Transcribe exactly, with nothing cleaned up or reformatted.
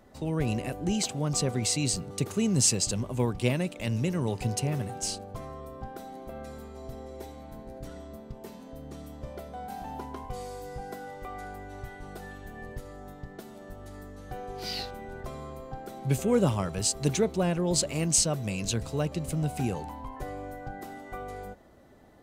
chlorine at least once every season to clean the system of organic and mineral contaminants. Before the harvest, the drip laterals and submains are collected from the field.